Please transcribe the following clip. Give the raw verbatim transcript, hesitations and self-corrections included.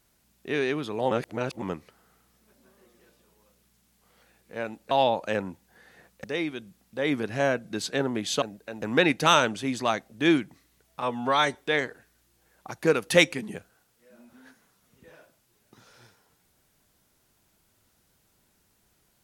It, it was a long woman. And all and David David had this enemy son, and, and many times he's like, dude, I'm right there. I could have taken you.